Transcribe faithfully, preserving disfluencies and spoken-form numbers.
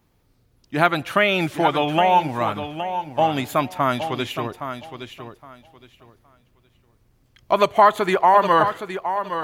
You haven't trained for the long run, only sometimes for the short. Other parts of the armor